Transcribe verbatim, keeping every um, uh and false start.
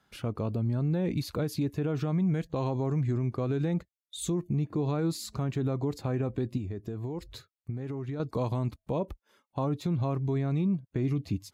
Շակ Ադամյանն է, իսկ այս եթերաժամին մեր տաղավարում հյուրընկալել ենք Սուրբ Նիկողայոս Սքանչելագործ հայրապետի հետևորդ, մեր օրյա Կաղանդ պապ Հարություն Հարբոյանին Բեյրութից։